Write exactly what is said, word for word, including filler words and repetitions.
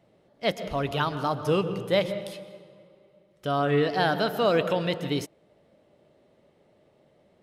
Ett par gamla dubbdäck. Det har ju även förekommit viss